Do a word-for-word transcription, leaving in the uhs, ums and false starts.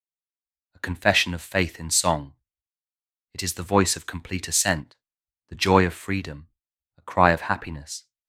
a confession of faith in song. It is the voice of complete assent, the joy of freedom, a cry of happiness,